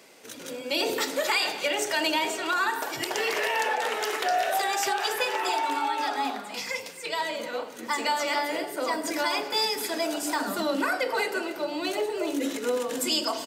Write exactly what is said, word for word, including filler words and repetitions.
です。はい、よろしくお願いします。それ初期設定のままじゃないの？違うよ。違うやつ。ちゃんと変えてそれにしたの？そう、なんで変えたのか思い出せないんだけど。次行こう。